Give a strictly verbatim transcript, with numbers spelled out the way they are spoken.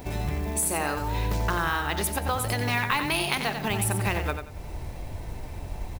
So um, I just put those in there. I may end up putting some kind of a